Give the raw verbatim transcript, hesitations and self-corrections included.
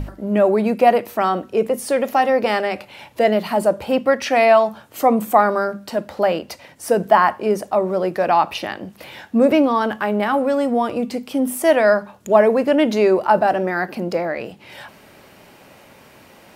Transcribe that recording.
Know where you get it from. If it's certified organic, then it has a paper trail from farmer to plate. So that is a really good option. Moving on, I now really want you to consider, what are we going to do about American dairy?